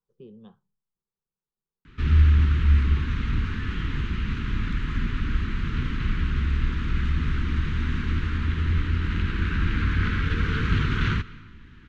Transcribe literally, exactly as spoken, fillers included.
Film.